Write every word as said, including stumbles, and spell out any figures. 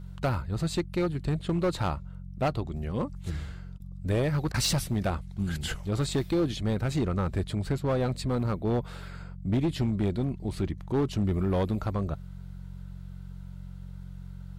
춥다. 여섯 시에 깨워줄 테니 좀 더 자. 나더군요. 음. 네 하고 다시 잤습니다. 음. 그렇죠. 여섯 시에 깨워주시면 다시 일어나 대충 세수와 양치만 하고 미리 준비해둔 옷을 입고 준비물을 넣어둔 가방과